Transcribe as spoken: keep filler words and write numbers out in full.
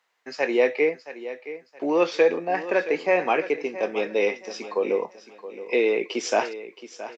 pensaría que pudo ser una estrategia de marketing también de este psicólogo. Eh, quizás